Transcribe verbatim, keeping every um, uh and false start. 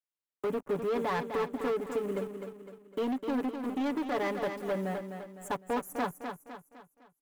ഒരു പുതിയ ലാപ്ടോപ്പ് ചോദിച്ചെങ്കിലും എനിക്ക് ഒരു പുതിയത് തരാൻ പറ്റില്ലെന്ന് സപ്പോർട്ട് സ്റ്റാഫ്.